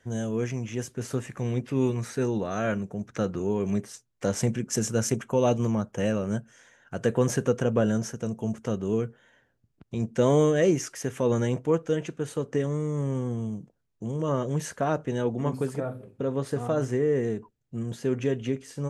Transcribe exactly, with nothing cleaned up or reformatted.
né? Hoje em dia as pessoas ficam muito no celular, no computador, muito, tá sempre, você está sempre colado numa tela, né? Até quando você tá trabalhando, você tá no computador. Então é isso que você falou, né? É importante a pessoa ter um, uma, um escape, né? Um Alguma coisa que escape. para você Aham. fazer no seu dia a dia, que senão